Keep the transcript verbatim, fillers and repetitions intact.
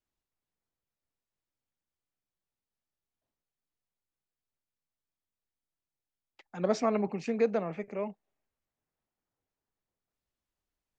انا بسمع لام كلثوم جدا على فكره اهو.